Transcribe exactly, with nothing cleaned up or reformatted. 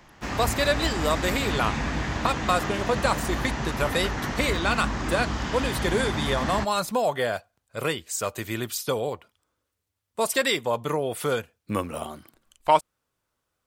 Vad ska det bli av det hela? Pappa springer på dass i skytteltrafik hela natten och nu ska du överge honom och hans mage. Resa till Filipstad. Vad ska det vara bra för? Mumlar han.